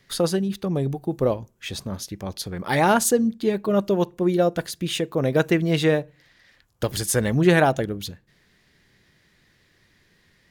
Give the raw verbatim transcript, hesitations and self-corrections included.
vsazený v tom MacBooku Pro šestnáctipalcovým. A já jsem ti jako na to odpovídal tak spíš jako negativně, že to přece nemůže hrát tak dobře.